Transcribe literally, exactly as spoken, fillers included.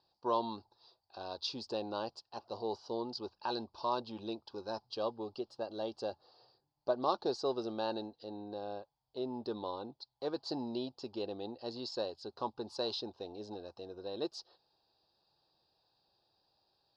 from uh, Tuesday night at the Hawthorns with Alan Pardew linked with that job. We'll get to that later. But Marco Silva's a man in in, uh, in demand. Everton need to get him in. As you say, it's a compensation thing, isn't it, at the end of the day? Let's